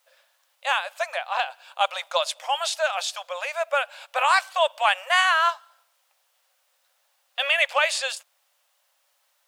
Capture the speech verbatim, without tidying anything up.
Yeah, I think that. I, I believe God's promised it. I still believe it. But, but I thought by now, in many places,